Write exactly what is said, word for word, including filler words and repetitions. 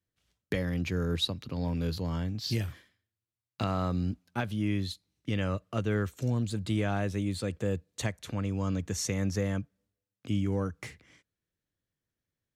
Behringer or something along those lines. Yeah. Um, I've used, you know, other forms of D Is. I use like the Tech twenty-one, like the SansAmp New York.